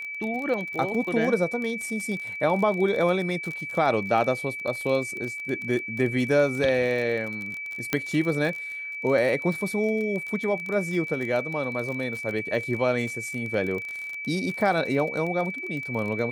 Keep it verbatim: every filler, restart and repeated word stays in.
cultura um A pouco, cultura, né? exatamente, sim, sim. É um bagulho, é um elemento que, claro, dado as suas, as suas es- de- de- devidas é, perspectivas, né? O- É, é como se fosse o futebol pro Brasil, tá ligado, mano? Mais ou menos, sabe? A equivalência, assim, velho. E, e, cara, e é um, é um lugar muito bonito, mano. Um lugar